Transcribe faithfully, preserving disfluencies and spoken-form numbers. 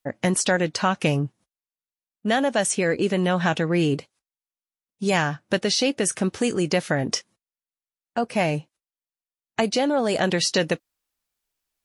and started talking. None of us here even know how to read. Yeah, but the shape is completely different. Okay. I generally understood the